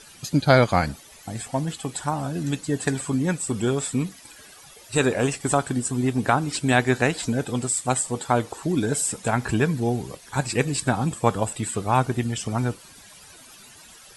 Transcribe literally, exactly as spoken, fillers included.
ist ein Teil rein. Ich freue mich total, mit dir telefonieren zu dürfen. Ich hätte ehrlich gesagt in diesem Leben gar nicht mehr gerechnet und das, was total cool ist, dank Limbo hatte ich endlich eine Antwort auf die Frage, die mir schon lange